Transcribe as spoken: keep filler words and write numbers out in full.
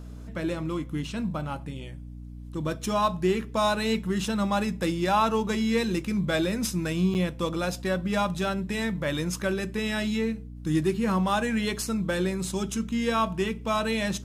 पहले हम लोग इक्वेशन बनाते हैं। तो बच्चों आप देख पा रहे हैं इक्वेशन हमारी तैयार हो गई है, लेकिन बैलेंस नहीं है। तो अगला स्टेप भी आप जानते हैं, बैलेंस कर लेते हैं। आइए, तो ये देखिए हमारी रिएक्शन बैलेंस हो चुकी है। आप देख पा रहे हैं